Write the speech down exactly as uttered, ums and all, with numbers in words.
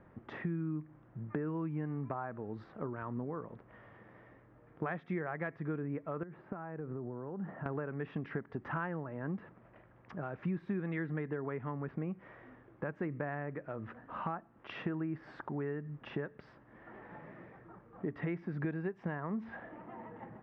two billion Bibles around the world. Last year, I got to go to the other side of the world. I led a mission trip to Thailand. Uh, a few souvenirs made their way home with me. That's a bag of hot chili squid chips. It tastes as good as it sounds.